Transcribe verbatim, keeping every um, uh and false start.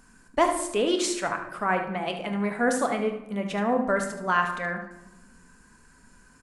"Beth's stage struck," cried Meg, and the rehearsal ended in a general burst of laughter.